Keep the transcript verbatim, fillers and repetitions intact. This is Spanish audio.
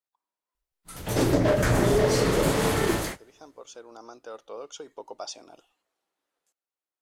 Se caracterizan por ser un amante ortodoxo y poco pasional.